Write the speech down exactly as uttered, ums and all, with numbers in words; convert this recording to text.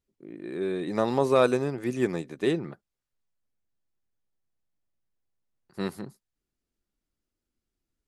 Ee, İnanılmaz Ailenin villain'ıydı değil mi? Hı hı.